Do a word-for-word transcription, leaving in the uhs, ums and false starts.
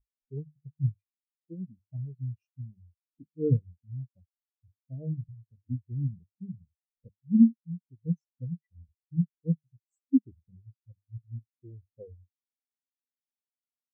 forced the French forty thousand strong to Earl of Norfolk and falling back and rejoining the King, but even after this junction, the French forces exceeded those that had been fourfold.